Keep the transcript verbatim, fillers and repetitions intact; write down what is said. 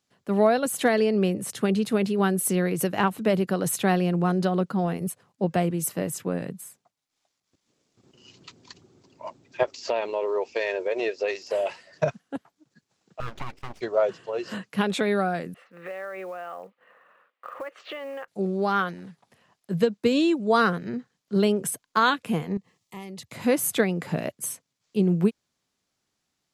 The Royal Australian Mint's twenty twenty-one series of alphabetical Australian one dollar coins, or baby's first words. I have to say I'm not a real fan of any of these. Uh, country roads, please. Country roads. Very well. Question one. The B one links Aachen and Köstringkertz in which